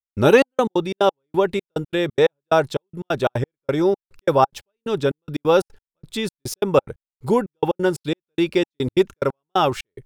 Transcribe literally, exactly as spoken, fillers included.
નરેન્દ્ર મોદીના વહીવટીતંત્રે બે હજાર ચૌદમાં જાહેર કર્યું કે વાજપેયીનો જન્મદિવસ પચ્ચીસ ડિસેમ્બર ગુડ ગવર્નન્સ ડે તરીકે ચિહ્નિત કરવામાં આવશે.